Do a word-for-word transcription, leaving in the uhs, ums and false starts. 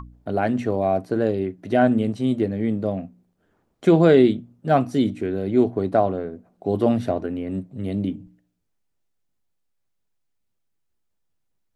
呃篮球啊之类比较年轻一点的运动，就会让自己觉得又回到了国中小的年年龄。